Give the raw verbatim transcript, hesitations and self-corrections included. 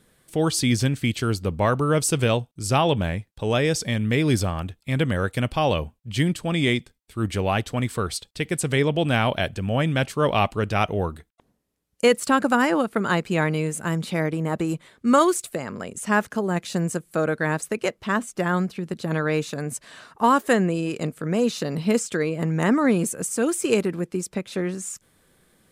Fourth season features The Barber of Seville, Salome, Pelléas and Melisande, and American Apollo, June twenty-eighth through July twenty-first. Tickets available now at Des Moines Metro Opera dot org. It's Talk of Iowa from I P R News. I'm Charity Nebbe. Most families have collections of photographs that get passed down through the generations. Often the information, history, and memories associated with these pictures